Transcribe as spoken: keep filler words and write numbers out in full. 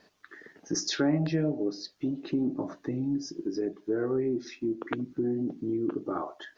The stranger was speaking of things that very few people knew about.